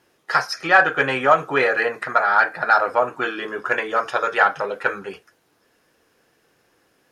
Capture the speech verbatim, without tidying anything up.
Casgliad o ganeuon gwerin Cymraeg gan Arfon Gwilym yw Caneuon Traddodiadol y Cymry.